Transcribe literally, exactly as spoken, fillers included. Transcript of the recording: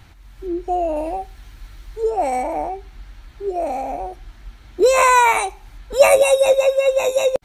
Yeah. Yeah. Yeah. Yeah. Yeah, yeah, yeah, yeah, yeah, yeah, yeah.